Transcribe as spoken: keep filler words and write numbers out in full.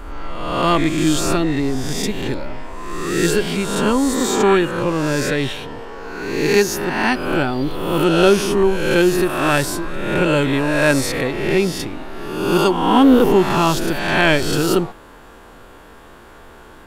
um, use Sunday in particular, is that he tells the story of colonization against the background of a notional Joseph Lycett colonial landscape painting, with a wonderful cast of characters and